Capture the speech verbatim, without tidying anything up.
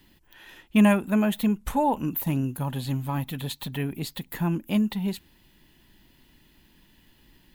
You know, the most important thing God has invited us to do is to come into his